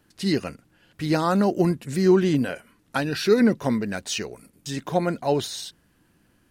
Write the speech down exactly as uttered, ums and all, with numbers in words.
Piano und Violine. Eine schöne Kombination. Sie kommen aus